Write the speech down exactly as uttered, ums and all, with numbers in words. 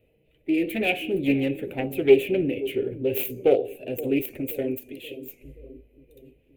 The International Union for Conservation of Nature lists both as least concerned species.